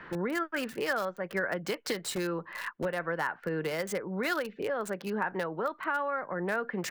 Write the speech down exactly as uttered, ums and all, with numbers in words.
really feels like you're addicted to whatever that food is. It really feels like you have no willpower or no control